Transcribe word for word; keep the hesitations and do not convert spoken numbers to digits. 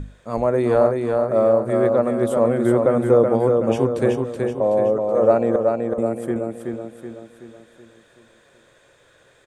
हमारे यहाँ विवेकानंद स्वामी विवेकानंद बहुत मशहूर थे और रानी रानी फिल्म